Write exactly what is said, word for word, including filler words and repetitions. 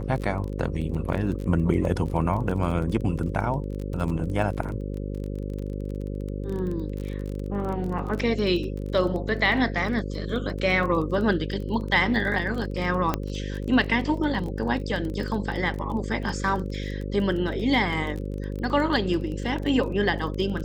khá cao, tại vì mình phải mình bị lệ thuộc vào nó để mà giúp mình tỉnh táo, nên là mình đánh giá là tám. Ừm. Ờ, ok thì từ một tới tám là tám là sẽ rất là cao rồi. Với mình thì cái mức tám này nó là rất là cao rồi. Nhưng mà cai thuốc nó là một cái quá trình chứ không phải là bỏ một phát là xong. Thì mình nghĩ là nó có rất là nhiều biện pháp. Ví dụ như là đầu tiên mình